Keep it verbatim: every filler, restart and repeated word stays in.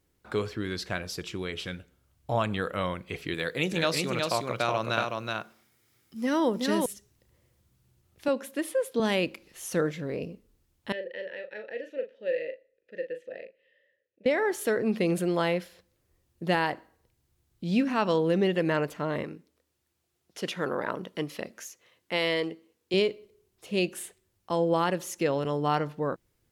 go through this kind of situation on your own if you're there. Anything else Anything you want to talk, talk about, on that? on that? No, no, just folks, this is like surgery. And and I I just want to put it put it this way. There are certain things in life that you have a limited amount of time to turn around and fix. And it takes a lot of skill and a lot of work